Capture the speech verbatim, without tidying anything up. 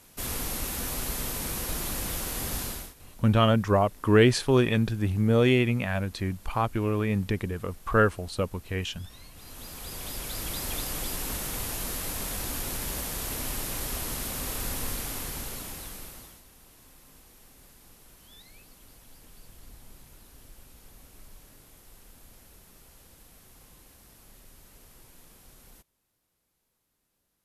Quintana dropped gracefully into the humiliating attitude popularly indicative of prayerful supplication.